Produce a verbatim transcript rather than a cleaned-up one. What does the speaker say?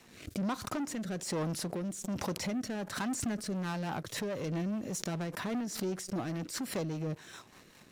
Die Machtkonzentration zugunsten potenter transnationaler AkteurInnen ist dabei keineswegs nur eine zufällige